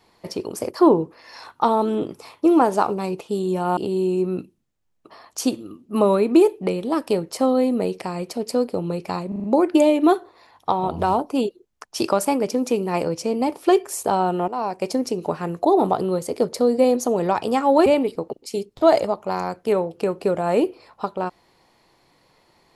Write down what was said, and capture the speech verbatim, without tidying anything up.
Chị cũng sẽ thử. Ờm, nhưng mà dạo này thì, ờ, thì chị mới biết đến là kiểu chơi mấy cái trò chơi kiểu mấy cái board game á. Ờ, Ồ, đó thì chị có xem cái chương trình này ở trên Netflix. Ờ, nó là cái chương trình của Hàn Quốc mà mọi người sẽ kiểu chơi game xong rồi loại nhau ấy, game thì kiểu cũng trí tuệ hoặc là kiểu kiểu kiểu đấy, hoặc là